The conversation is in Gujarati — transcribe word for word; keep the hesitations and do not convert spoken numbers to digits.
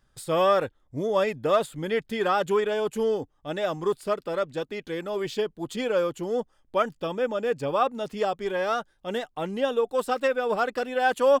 સર! હું અહીં દસ મિનિટથી રાહ જોઈ રહ્યો છું અને અમૃતસર તરફ જતી ટ્રેનો વિશે પૂછી રહ્યો છું, પણ તમે મને જવાબ નથી આપી રહ્યા અને અન્ય લોકો સાથે વ્યવહાર કરી રહ્યા છો.